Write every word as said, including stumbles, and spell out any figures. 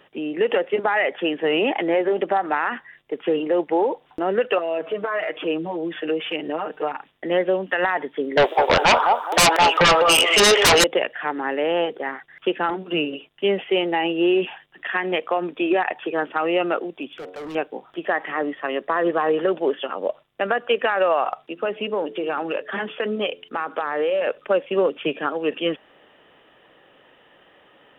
ဒီလွတ်တော်ကျင်းပတဲ့အချိန်ဆိုရင်အနည်းဆုံးတစ်ပတ်မှာတစ်ချိန်လုပ်ဖို့နော်လွတ်တော်ကျင်းပတဲ့အချိန်မဟုတ်ဘူးဆိုလို့ရှိရင်တော့သူကအနည်းဆုံးတစ်လတစ်ချိန်လုပ်ဖို့ပေါ့နော်။ဒါကဒီစီးဆောင်ရတဲ့အခါမှာလဲဒါအခြေခံဥပဒေပြင်ဆင်နိုင်ရေးအခါနဲ့ကော်မတီကအခြေခံဆောင်ရွက်မဲ့ဥတီချက်သုံးရပ်ကိုအဓိကထားပြီးဆောင်ရွက်ပါရီပါရီလုပ်ဖို့ဆိုတာပေါ့နံပါတ်တစ်ကတော့ဒီဖွဲ့စည်းပုံအခြေခံဥပဒေအခန်းစနစ်မှာပါတဲ့ဖွဲ့စည်းပုံအခြေခံဥပဒေပြင်